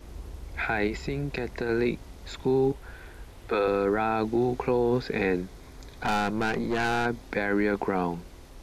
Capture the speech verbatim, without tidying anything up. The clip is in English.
Hai Sing Catholic School, Veeragoo Close and Ahmadiyya Burial Ground.